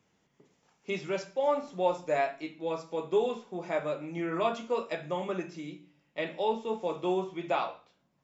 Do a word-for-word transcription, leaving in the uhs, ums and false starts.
His response was that it was for those who have a neurological abnormality and also for those without.